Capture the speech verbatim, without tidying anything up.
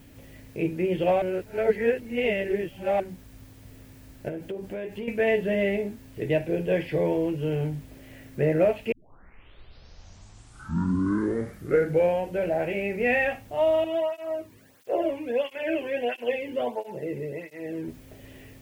Il visera le jeûnier, le slam. Un tout petit baiser, c'est bien peu de choses. Mais lorsqu'il... Le bord de la rivière, oh, on murmure une brise embaumée.